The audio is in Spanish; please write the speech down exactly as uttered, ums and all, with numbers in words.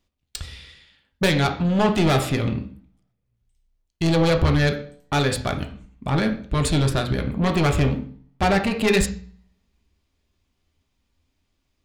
Venga, motivación. Y le voy a poner al español, ¿vale? Por si lo estás viendo. Motivación. ¿Para qué quieres